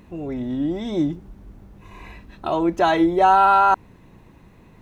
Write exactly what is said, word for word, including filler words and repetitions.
หุยเอาใจยาก